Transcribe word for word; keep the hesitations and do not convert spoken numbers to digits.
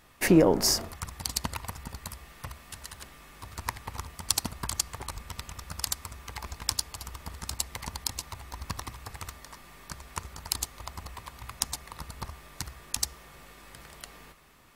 fields.